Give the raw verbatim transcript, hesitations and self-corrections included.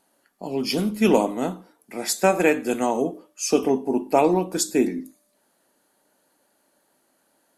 El gentilhome restà dret de nou sota el portal del castell.